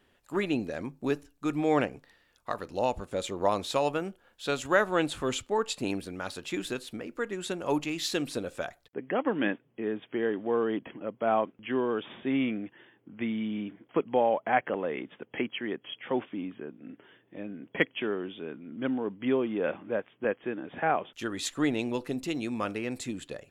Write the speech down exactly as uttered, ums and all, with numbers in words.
greeting them with good morning. Harvard Law professor Ron Sullivan says reverence for sports teams in Massachusetts may produce an O J Simpson effect. The government is very worried about jurors seeing the football accolades, the Patriots trophies and and pictures and memorabilia that's that's in his house. Jury screening will continue Monday and Tuesday.